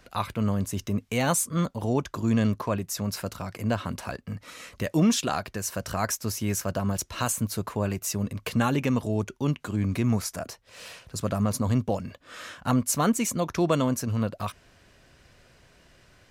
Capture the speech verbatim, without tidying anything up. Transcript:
achtundneunzig den ersten rot-grünen Koalitionsvertrag in der Hand halten. Der Umschlag des Vertragsdossiers war damals passend zur Koalition in knalligem Rot und Grün gemustert. Das war damals noch in Bonn. Am zwanzigsten Oktober neunzehnhundertacht